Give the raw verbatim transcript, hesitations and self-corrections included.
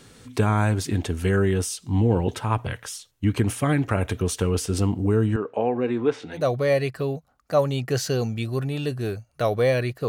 dives into various moral topics. You can find Practical Stoicism where you're already listening. दावबायारिखौ गावनि गोसोम बिगुरनि लोगो दावबायारिखौ